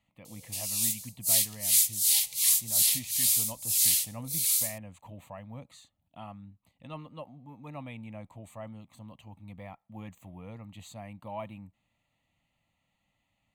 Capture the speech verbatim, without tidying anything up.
that we could have a really good debate around, because, you know, too strict or not too strict. And I'm a big fan of core frameworks. Um, and I'm not, when I mean, you know, core frameworks, I'm not talking about word for word. I'm just saying guiding